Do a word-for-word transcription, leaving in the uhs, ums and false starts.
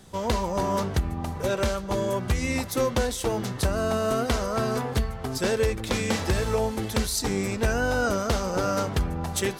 برم و بی تو بشم تن، ترکی دلم تو سینم، چه